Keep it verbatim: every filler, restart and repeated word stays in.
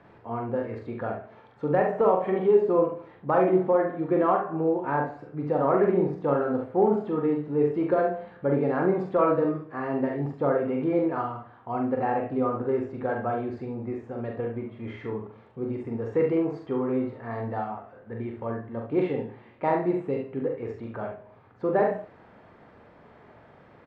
on the S D card. So that's the option here. So by default you cannot move apps which are already installed on the phone storage to the S D card, but you can uninstall them and install it again uh, on the directly onto the S D card by using this uh, method which we showed, which is in the settings, storage, and uh, the default location can be set to the S D card. So that's